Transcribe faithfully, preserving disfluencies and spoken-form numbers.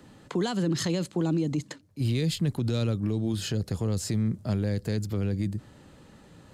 פעולה, וזה מחייב פעולה מיידית. יש נקודה על הגלובוס שאת יכול לשים עליה את האצבע ולהגיד,